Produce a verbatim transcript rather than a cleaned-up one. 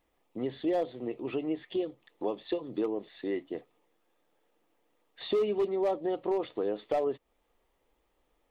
не связанный уже ни с кем во всем белом свете. Все его неладное прошлое осталось